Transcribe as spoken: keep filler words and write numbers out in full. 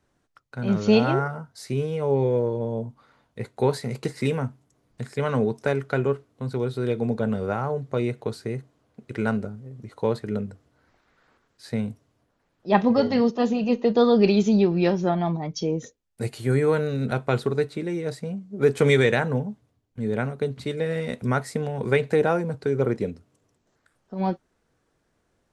¿En serio? Canadá, sí, o Escocia. Es que el clima, el clima nos gusta el calor, entonces por eso sería como Canadá, un país escocés, Irlanda, eh, Escocia, Irlanda. Sí. ¿Y a poco te Eh, gusta así que esté todo gris y lluvioso? No manches. Es que yo vivo en, para el sur de Chile y así. De hecho, mi verano, mi verano acá en Chile, máximo veinte grados y me estoy derritiendo. Como